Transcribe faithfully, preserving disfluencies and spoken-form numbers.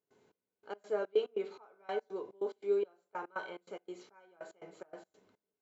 A serving with hot rice would both fill your stomach and satisfy your senses.